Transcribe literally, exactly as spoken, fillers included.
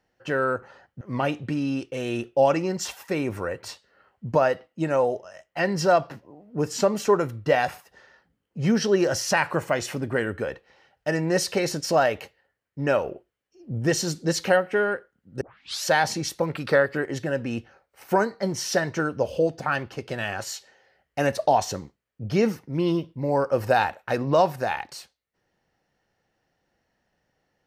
might be a audience favorite, but, you know, ends up with some sort of death, usually a sacrifice for the greater good. And in this case, it's like, no, this is this character, the sassy, spunky character, is going to be front and center the whole time kicking ass. And it's awesome. Give me more of that. I love that.